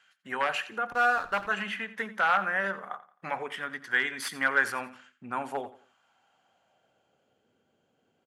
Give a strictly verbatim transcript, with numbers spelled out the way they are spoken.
E eu acho que dá pra, dá pra gente tentar, né, uma rotina de treino, e se minha lesão não voltar